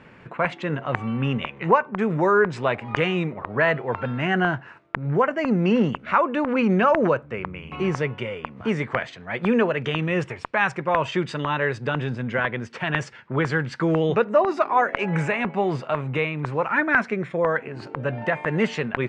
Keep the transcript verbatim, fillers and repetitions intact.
Question of meaning. What do words like game or red or banana, what do they mean? How do we know what they mean? Is a game. Easy question, right? You know what a game is. There's basketball, Chutes and Ladders, Dungeons and Dragons, tennis, Wizard School. But those are examples of games. What I'm asking for is the definition.